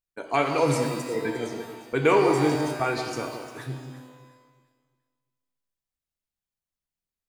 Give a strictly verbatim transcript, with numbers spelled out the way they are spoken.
I obviously it doesn't, but no one's listening to Spanish guitar.